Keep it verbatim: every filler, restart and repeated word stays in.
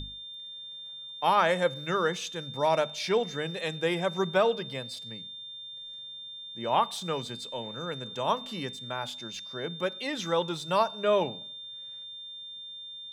I have nourished and brought up children, and they have rebelled against me. The ox knows its owner, and the donkey its master's crib, but Israel does not know.